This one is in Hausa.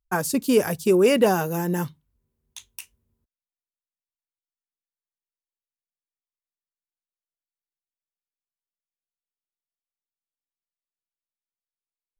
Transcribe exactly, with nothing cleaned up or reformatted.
a suke a kewaye da rana.